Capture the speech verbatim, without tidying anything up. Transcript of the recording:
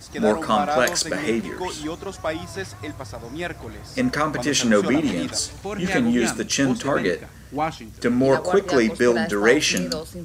more complex behaviors. In competition obedience, you can use the chin target to more quickly build duration